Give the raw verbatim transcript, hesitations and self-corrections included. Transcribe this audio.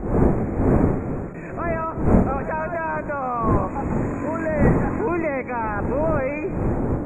Ayo, oh, ciao ciao. Huli, huli ka, boy.